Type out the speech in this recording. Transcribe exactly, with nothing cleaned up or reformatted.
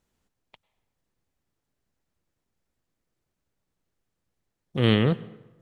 Mhm.